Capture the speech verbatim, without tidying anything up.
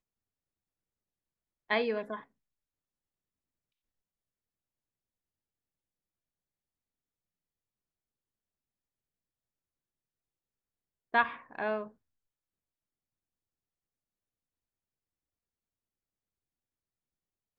ايوه صح. صح اه.